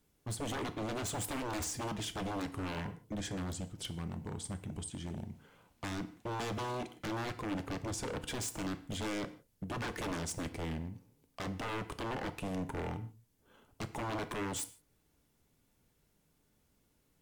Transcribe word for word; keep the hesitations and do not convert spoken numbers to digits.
Myslím, že lidé jsou stále nesví, když vidí někoho, když je na vozíku třeba nebo s nějakým postižením. A neví ani jako lidé, se občas stane, že bude kina s někým a jdou k tomu okýnku a komunikují